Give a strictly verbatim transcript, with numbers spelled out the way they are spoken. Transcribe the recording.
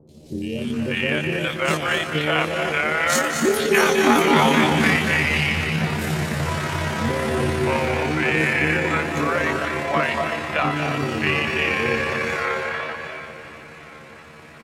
In the end of every chapter, only the great white duck be here.